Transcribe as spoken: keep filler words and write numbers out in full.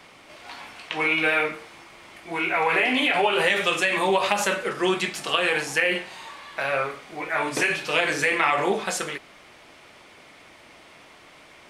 وال والاولاني هو اللي هيفضل زي ما هو حسب الرو دي بتتغير ازاي او الزد بتتغير ازاي مع الرو حسب